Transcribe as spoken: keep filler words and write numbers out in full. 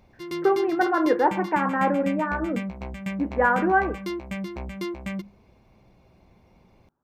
พรุ่งนี้มันวันหยุดราชการนายรู้หรือยังหยุดยาวด้วย